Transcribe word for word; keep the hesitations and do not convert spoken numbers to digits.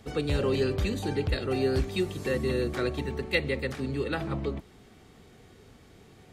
Rupanya Royal Queue. So dekat Royal Queue kita ada, kalau kita tekan dia akan tunjuklah apa